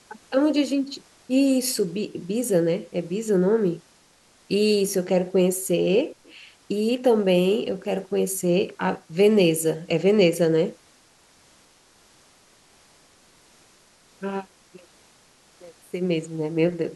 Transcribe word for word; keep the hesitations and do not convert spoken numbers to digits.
Onde a gente. Isso, Bi- Biza, né? É Biza o nome? Isso, eu quero conhecer. E também eu quero conhecer a Veneza. É Veneza, né? Ah, deve ser mesmo, né? Meu Deus.